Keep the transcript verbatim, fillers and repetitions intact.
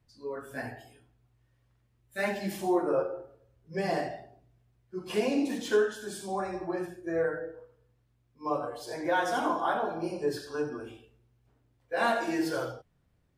Lord, thank you. Thank you for the men who came to church this morning with their mothers. And guys, I don't, I don't mean this glibly. That is a